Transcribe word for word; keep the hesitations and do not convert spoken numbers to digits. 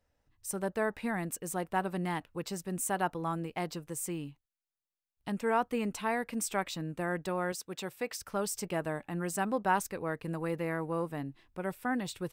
so that their appearance is like that of a net which has been set up along the edge of the sea. And throughout the entire construction there are doors which are fixed close together and resemble basketwork in the way they are woven, but are furnished with